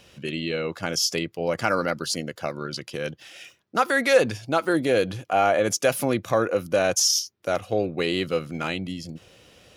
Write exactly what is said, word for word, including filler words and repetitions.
video kind of staple. I kind of remember seeing the cover as a kid. Not very good. Not very good. Uh, and it's definitely part of that, that whole wave of nineties and